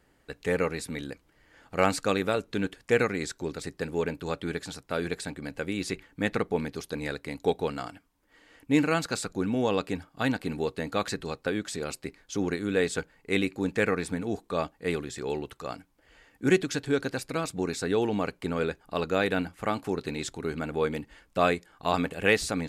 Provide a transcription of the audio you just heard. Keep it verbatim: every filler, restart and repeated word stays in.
terrorismille. Ranska oli välttynyt terrori-iskuilta sitten vuoden tuhatyhdeksänsataayhdeksänkymmentäviisi metropommitusten jälkeen kokonaan. Niin Ranskassa kuin muuallakin, ainakin vuoteen kaksituhattayksi asti, suuri yleisö, eli kuin terrorismin uhkaa, ei olisi ollutkaan. Yritykset hyökätä Strasbourgissa joulumarkkinoille Al-Qaidan Frankfurtin iskuryhmän voimin tai Ahmed Ressamin